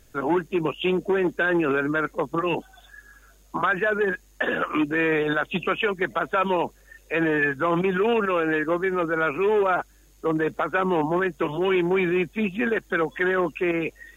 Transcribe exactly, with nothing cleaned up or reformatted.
los últimos cincuenta años del Mercosur, más allá de, de la situación que pasamos en el dos mil uno, en el gobierno de la Rúa, donde pasamos momentos muy, muy difíciles, pero creo que